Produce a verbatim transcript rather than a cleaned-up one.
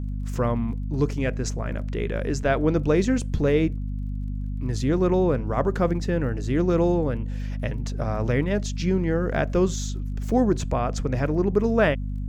from looking at this lineup data is that when the Blazers played Nassir Little and Robert Covington, or Nassir Little and, and uh, Larry Nance Junior at those forward spots when they had a little bit of length,